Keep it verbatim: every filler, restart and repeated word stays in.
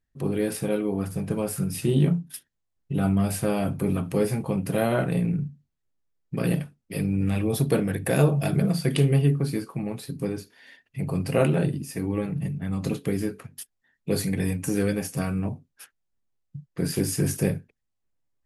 Podría ser algo bastante más sencillo. La masa, pues la puedes encontrar en, vaya, en algún supermercado. Al menos aquí en México sí es común, si puedes encontrarla y seguro en, en, en otros países, pues los ingredientes deben estar, ¿no? Pues es este.